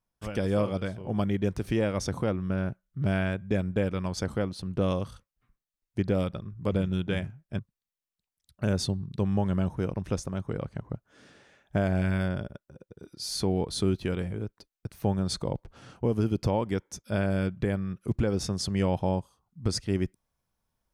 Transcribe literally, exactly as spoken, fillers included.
ska göra det. Så... Om man identifierar sig själv med, med den delen av sig själv som dör vid döden. Vad det nu det är. Eh, som de många människor gör. De flesta människor gör kanske. Eh, så, så utgör det ju ett, ett fångenskap. Och överhuvudtaget eh, den upplevelsen som jag har beskrivit